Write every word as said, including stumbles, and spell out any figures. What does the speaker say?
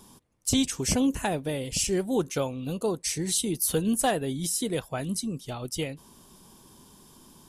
基础生态位是物种能够持续存在的一系列环境条件。